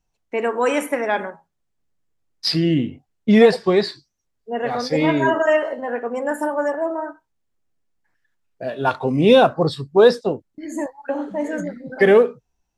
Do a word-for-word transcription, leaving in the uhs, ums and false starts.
pero voy este verano. Sí, y después ¿Me recomiendas, hace, algo de, ¿me recomiendas algo de Roma? La comida, por supuesto. Seguro, eso seguro. Creo,